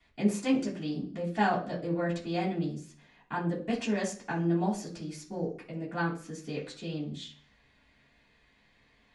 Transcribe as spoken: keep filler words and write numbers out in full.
Instinctively, they felt that they were to be enemies, and the bitterest animosity spoke in the glances they exchanged.